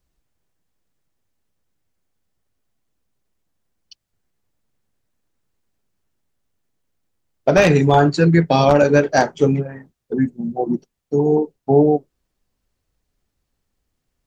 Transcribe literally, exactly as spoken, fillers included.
पता है हिमाचल के पहाड़ अगर एक्चुअल में कभी घूमोगे तो वो